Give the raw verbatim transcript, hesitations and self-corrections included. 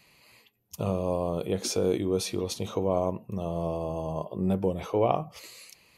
jak se U F C vlastně chová nebo nechová.